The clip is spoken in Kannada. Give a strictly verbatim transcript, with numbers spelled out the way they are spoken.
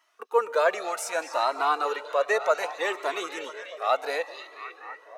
ಗಾಡಿ ಓಡಿಸಿ ಅಂತ ನಾನು ಅವ್ರಿಗೆ ಪದೇ ಪದೇ ಹೇಳ್ತಾನೆ ಇದ್ದೀನಿ, ಆದ್ರೆ